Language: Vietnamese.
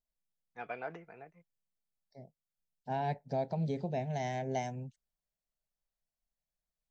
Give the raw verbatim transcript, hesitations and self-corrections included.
À, bạn nói đi, bạn nói đi. À, rồi công việc của bạn là làm